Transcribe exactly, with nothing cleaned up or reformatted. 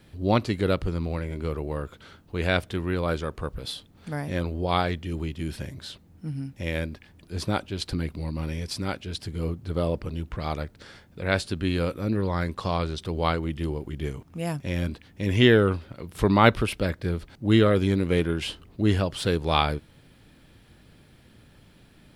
want to get up in the morning and go to work, we have to realize our purpose. Right. And why do we do things? Mm-hmm. And it's not just to make more money. It's not just to go develop a new product. There has to be an underlying cause as to why we do what we do. Yeah. And and here, from my perspective, we are the innovators. We help save lives.